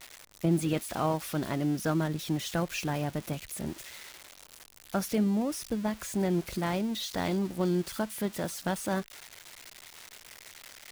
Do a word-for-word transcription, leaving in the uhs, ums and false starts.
wenn sie jetzt auch von einem sommerlichen Staubschleier bedeckt sind. Aus dem moosbewachsenen kleinen Steinbrunnen tröpfelt das Wasser